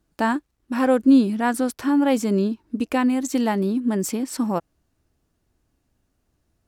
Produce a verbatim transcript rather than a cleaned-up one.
ता भारतनि राजस्थान रायजोनि बीकानेर जिल्लानि मोनसे सहर।